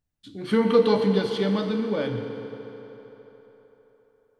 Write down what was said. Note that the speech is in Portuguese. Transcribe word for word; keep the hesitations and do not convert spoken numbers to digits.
Um filme que eu estou a fim de assistir é Madame Web.